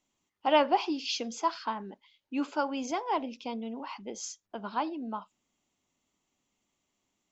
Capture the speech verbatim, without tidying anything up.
Rabaḥ yekcem s axxam, yufa Wiza ɣer lkanun weḥd-s, dɣa yemmeɣ.